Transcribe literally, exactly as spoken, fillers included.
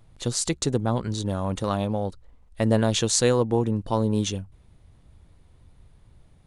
shall stick to the mountains now until I am old, and then I shall sail a boat in Polynesia.